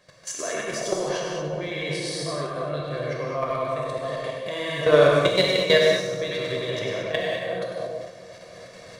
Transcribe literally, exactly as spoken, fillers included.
slight distortion with slight, I'm not very sure how I think. And uh, vignetting, yes, a bit of vignetting, okay?